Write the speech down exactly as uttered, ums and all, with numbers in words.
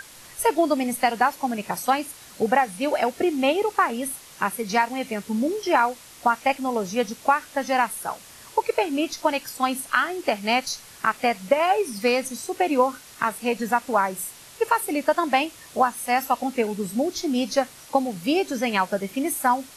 Segundo o Ministério das Comunicações, o Brasil é o primeiro país a sediar um evento mundial com a tecnologia de quarta geração, o que permite conexões à internet até dez vezes superior às redes atuais e facilita também o acesso a conteúdos multimídia, como vídeos em alta definição